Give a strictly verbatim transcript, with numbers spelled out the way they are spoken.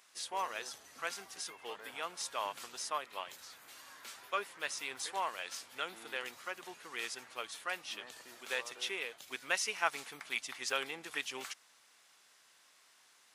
Suarez, present to support the young star from the sidelines. Both Messi and Suarez, known for their incredible careers and close friendship, were there to cheer, with Messi having completed his own individual